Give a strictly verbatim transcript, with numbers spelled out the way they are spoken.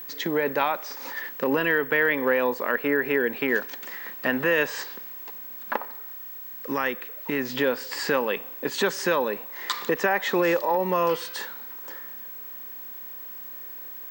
Two red dots. The linear bearing rails are here, here, and here. And this, like, is just silly. It's just silly. It's actually almost